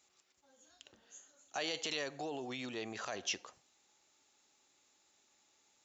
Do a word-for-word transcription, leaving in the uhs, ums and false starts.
а я теряю голову юлия михальчик